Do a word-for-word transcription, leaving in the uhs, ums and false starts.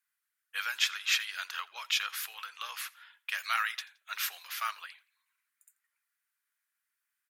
Eventually, she and her watcher fall in love, get married, and form a family.